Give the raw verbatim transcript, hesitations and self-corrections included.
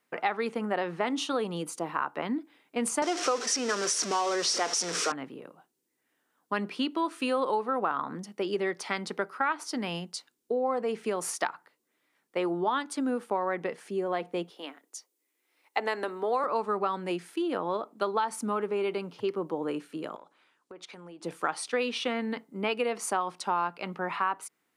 everything that eventually needs to happen instead of focusing on the smaller steps in front of you. When people feel overwhelmed, they either tend to procrastinate or they feel stuck. They want to move forward but feel like they can't. And then the more overwhelmed they feel, the less motivated and capable they feel, which can lead to frustration, negative self-talk, and perhaps